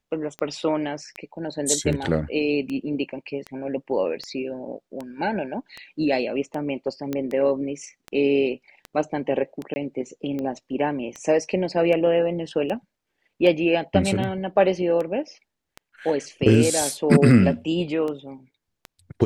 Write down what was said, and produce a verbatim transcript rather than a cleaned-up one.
pues las personas que conocen del Sí, tema claro. eh, di- indican que eso no lo pudo haber sido un humano, ¿no? Y hay avistamientos también de ovnis eh, bastante recurrentes en las pirámides. ¿Sabes que no sabía lo de Venezuela? ¿Y allí ha- ¿En también serio? han aparecido orbes? ¿O esferas Pues, o platillos? O...